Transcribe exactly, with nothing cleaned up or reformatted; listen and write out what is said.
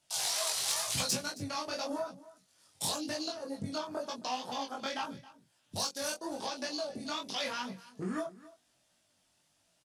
เพราะฉะนั้นพี่น้องไม่ต้องห่วงคอนเทนเนอร์นี่พี่น้องไม่ต้องต่อคอกันไปดังพอเจอตู้คอนเทนเนอร์พี่น้องถอยห่างรถ